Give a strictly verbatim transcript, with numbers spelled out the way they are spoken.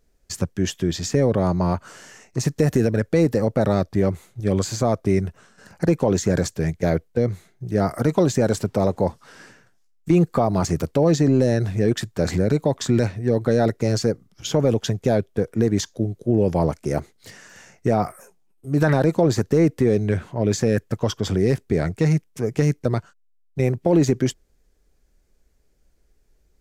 sitä pystyisi seuraamaan. Ja sitten tehtiin tämmöinen peiteoperaatio, jolla se saatiin rikollisjärjestöjen käyttöön. Ja rikollisjärjestöt alkoi vinkkaamaan siitä toisilleen ja yksittäisille rikoksille, jonka jälkeen se sovelluksen käyttö levisi kuin kulovalkea. Ja mitä nämä rikolliset ei tiennyt oli se, että koska se oli F B I:n kehittämä, niin poliisi pystyi